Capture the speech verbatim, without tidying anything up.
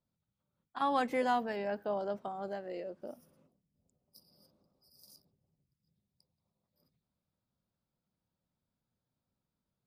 啊，我知道北约克，我的朋友在北约克。